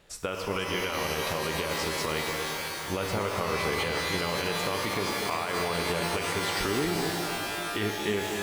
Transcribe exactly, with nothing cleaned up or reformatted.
That's what I do now when I tell the guests. It's like, let's have a conversation, you know, and it's not because I want to get, like, because truly, if, if